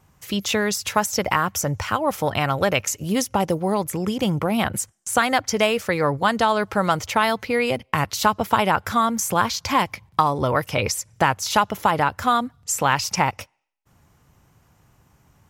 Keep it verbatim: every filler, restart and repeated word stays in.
features, trusted apps, and powerful analytics used by the world's leading brands. Sign up today for your one dollar per month trial period at shopify.com slash tech, all lowercase. That's shopify.com slash tech.